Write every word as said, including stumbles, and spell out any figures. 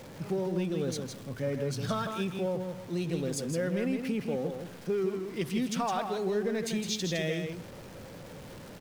equal legalism, okay? Does not equal legalism. There are many people who, if you taught what we're going to teach today,